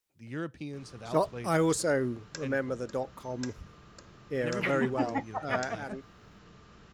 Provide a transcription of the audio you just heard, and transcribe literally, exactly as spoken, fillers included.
The Europeans have outplayed. So I also remember the dot com era very well. uh, and